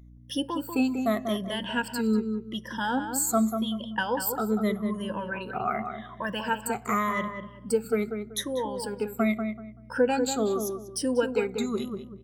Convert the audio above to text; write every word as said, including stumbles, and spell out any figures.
People think that they then have to become something else other than who they already are, or they have to add different tools or different credentials to what they're doing.